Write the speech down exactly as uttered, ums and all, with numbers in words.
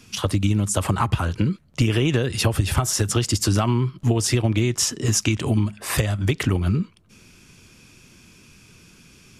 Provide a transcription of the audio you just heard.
Strategien uns davon abhalten. Die Rede, ich hoffe, ich fasse es jetzt richtig zusammen, wo es hierum geht, es geht um Verwicklungen.